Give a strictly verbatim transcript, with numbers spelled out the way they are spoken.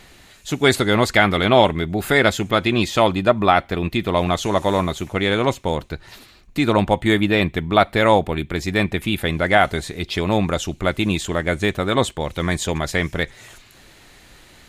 Su questo che è uno scandalo enorme. Bufera su Platini, soldi da Blatter, un titolo a una sola colonna sul Corriere dello Sport. Titolo un po' più evidente, Blatteropoli, presidente FIFA indagato e c'è un'ombra su Platini sulla Gazzetta dello Sport, ma insomma sempre